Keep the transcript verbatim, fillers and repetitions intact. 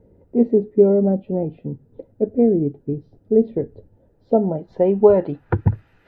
This is pure imagination, a period piece, literate, some might say wordy.